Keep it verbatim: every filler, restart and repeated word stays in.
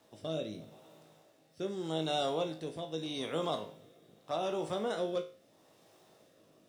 البخاري. ثم ناولت فضلي عمر. قالوا فما أول